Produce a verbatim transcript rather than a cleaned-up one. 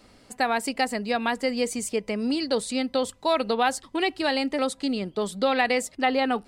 La básica ascendió a más de diecisiete mil doscientos córdobas, un equivalente a los quinientos dólares. Daliano